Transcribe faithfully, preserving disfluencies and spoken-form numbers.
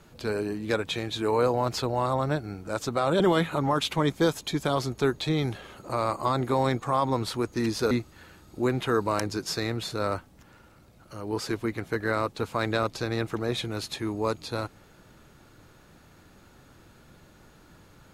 Uh, you got to change the oil once in a while in it, and that's about it. Anyway, on March twenty-fifth, two thousand thirteen, uh, ongoing problems with these uh, wind turbines, it seems. Uh, uh, we'll see if we can figure out to find out any information as to what uh,